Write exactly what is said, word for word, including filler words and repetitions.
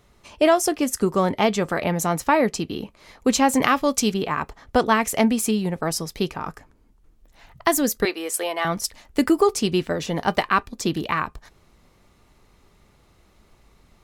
It also gives Google an edge over Amazon's Fire T V, which has an Apple T V app but lacks N B C Universal's Peacock. As was previously announced, the Google T V version of the Apple T V app